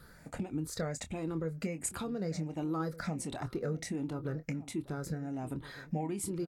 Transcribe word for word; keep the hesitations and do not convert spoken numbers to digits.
Commitment stars to play a number of gigs, culminating with a live concert at the O two in Dublin in two thousand eleven. More recently,